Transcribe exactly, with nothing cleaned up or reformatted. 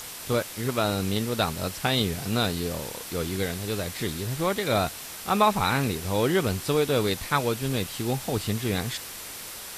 对，日本民主党的参议员呢，有有一个人他就在质疑，他说这个安保法案里头，日本自卫队为他国军队提供后勤支援